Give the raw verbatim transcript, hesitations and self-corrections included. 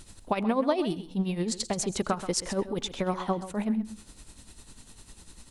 Quite an old lady, he mused, as he took off his coat, which Carol held for him.